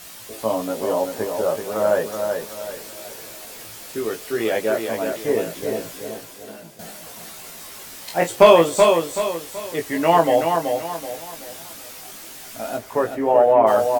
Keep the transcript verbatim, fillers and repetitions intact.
The phone that we all picked up. Right. Right. Two or three I got from my kids. Yeah. I suppose if you're normal, uh, of course you all are,